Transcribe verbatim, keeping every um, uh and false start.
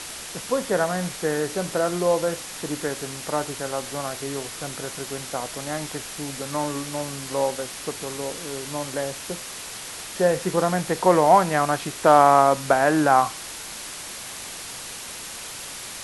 E poi chiaramente sempre all'ovest, ripeto, in pratica è la zona che io ho sempre frequentato, neanche il sud, non, non l'ovest, proprio lo, eh, non l'est, c'è sicuramente Colonia, una città bella,